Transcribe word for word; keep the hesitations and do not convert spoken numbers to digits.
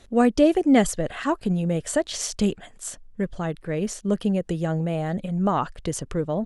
"Why, David Nesbit, how can you make such statements?" replied Grace, looking at the young man in mock disapproval.